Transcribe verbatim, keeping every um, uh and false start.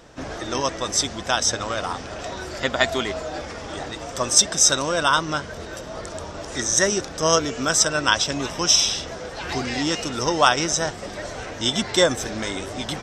اللي هو التنسيق بتاع الثانويه العامه. تحب حضرتك تقول ايه؟ يعني تنسيق الثانويه العامه ازاي الطالب مثلا عشان يخش كليته اللي هو عايزها يجيب كام في المية؟ يجيب